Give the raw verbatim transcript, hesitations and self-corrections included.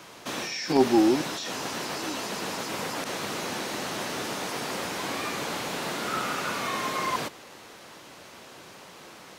সবুজ,